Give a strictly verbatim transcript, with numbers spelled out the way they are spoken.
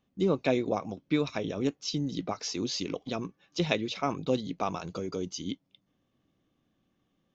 呢個計劃目標係有一千二百小時錄音，即係要差唔多二百萬句句子